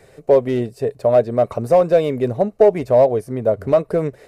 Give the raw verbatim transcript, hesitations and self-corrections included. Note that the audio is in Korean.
법이 정하지만 감사원장의 임기는 헌법이 정하고 있습니다. 그만큼